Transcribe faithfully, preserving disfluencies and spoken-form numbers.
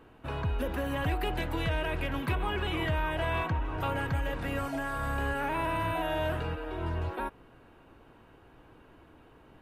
Le pedí a Dios que te cuidara, que nunca me olvidara. Ahora no le pido nada.